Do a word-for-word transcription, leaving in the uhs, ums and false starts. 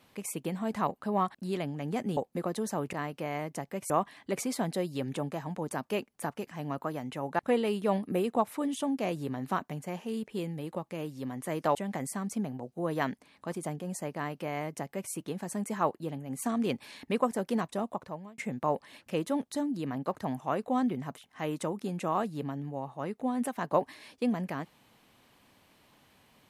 擊事件開頭，佢話二零零一年美國遭受界嘅襲擊咗歷史上最嚴重嘅恐怖襲擊，襲擊係外國人做㗎。佢利用美國寬鬆嘅移民法，並且欺騙美國嘅移民制度，將近三千名無辜嘅人。嗰次震驚世界嘅襲擊事件發生之後，二零零三年美國就建立咗國土安全部，其中將移民局同海關聯合係組建咗移民和海關執法局，英文簡